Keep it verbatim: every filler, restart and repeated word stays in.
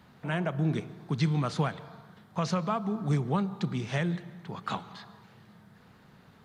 naenda bunge kujibu maswali, kwa sababu we want to be held to account.